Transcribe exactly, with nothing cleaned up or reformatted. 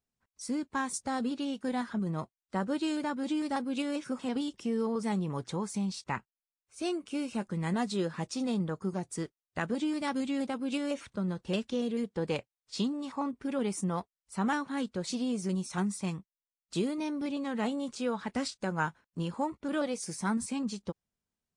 スーパースタービリー・グラハムの ダブリューダブリューダブリューエフ ヘビー級王座にも挑戦した。せんきゅうひゃくななじゅうはちねんろくがつ、ダブリューダブリューダブリューエフ との提携ルートで、新日本プロレスのサマーファイトシリーズに参戦。じゅうねんぶりの来日を果たしたが、日本プロレス参戦時と、